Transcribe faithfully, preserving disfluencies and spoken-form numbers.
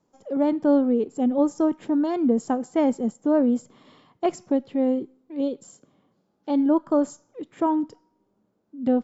rental rates and also tremendous success as tourist expatriates and locals thronged the